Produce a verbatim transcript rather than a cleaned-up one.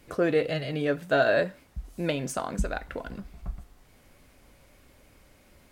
include it in any of the main songs of Act One.